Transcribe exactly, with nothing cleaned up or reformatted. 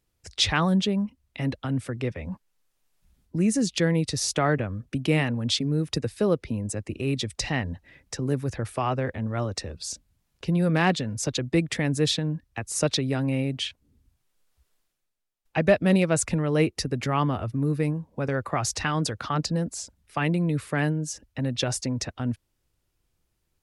challenging and unforgiving. Liza's journey to stardom began when she moved to the Philippines at the age of ten to live with her father and relatives. Can you imagine such a big transition at such a young age? I bet many of us can relate to the drama of moving, whether across towns or continents, finding new friends, and adjusting to unfamiliar